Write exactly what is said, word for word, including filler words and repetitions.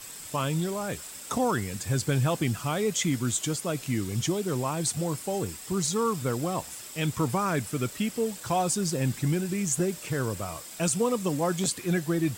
Find your life. Corient has been helping high achievers just like you enjoy their lives more fully, preserve their wealth, and provide for the people, causes, and communities they care about. As one of the largest integrated